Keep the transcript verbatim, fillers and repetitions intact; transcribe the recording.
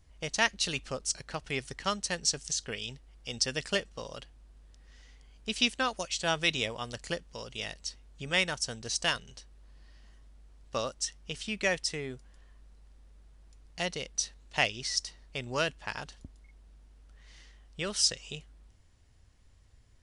It actually puts a copy of the contents of the screen into the clipboard. If you've not watched our video on the clipboard yet, you may not understand. But if you go to Edit Paste in WordPad, you'll see